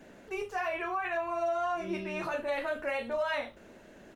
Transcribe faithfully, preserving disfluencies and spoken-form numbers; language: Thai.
ดีใจด้วยนะมึงยินดีคอนเกรสคอนเกรสด้วย